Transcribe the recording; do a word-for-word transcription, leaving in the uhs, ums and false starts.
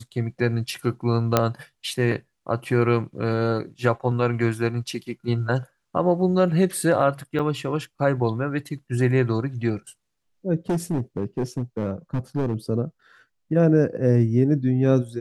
kemiklerinin çıkıklığından, işte atıyorum e, Japonların gözlerinin çekikliğinden. Ama bunların hepsi artık yavaş yavaş kaybolmaya ve tek düzeliğe doğru gidiyoruz. Evet, kesinlikle, kesinlikle katılıyorum sana. Yani e, yeni dünya düzeni